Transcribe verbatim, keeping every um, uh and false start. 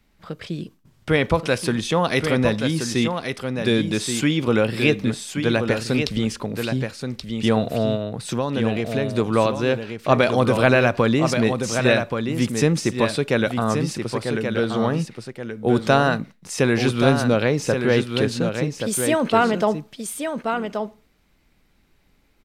approprié. Peu importe la solution, être un allié, c'est de, de suivre le rythme de, suivre de la personne qui vient se confier. De la personne qui vient Puis on, on, souvent, on a le réflexe de vouloir dire « Ah ben, on devrait aller à la police, ah, ben, mais si la police, victime, c'est pas ça qu'elle a envie, c'est pas ça qu'elle a besoin. Autant, si elle a juste besoin d'une oreille, ça peut être que ça. » Puis si on parle, mettons, puis si on parle, mettons,